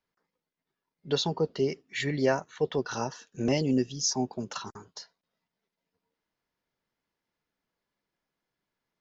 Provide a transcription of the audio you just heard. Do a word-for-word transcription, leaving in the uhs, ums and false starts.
De son côté, Julia, photographe, mène une vie sans contraintes.